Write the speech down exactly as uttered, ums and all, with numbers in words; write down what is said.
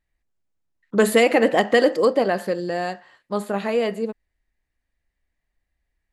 بس هي كانت قتلت قتلة في المسرحية دي.